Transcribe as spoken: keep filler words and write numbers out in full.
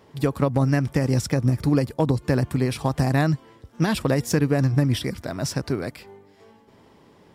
Gyakrabban nem terjeszkednek túl egy adott település határán, máshol egyszerűen nem is értelmezhetőek.